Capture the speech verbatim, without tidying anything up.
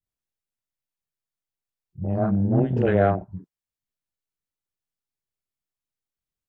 É muito legal.